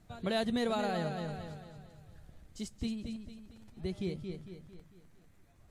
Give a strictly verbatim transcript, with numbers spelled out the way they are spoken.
बड़े अजमेर वाला आया चिश्ती देखिए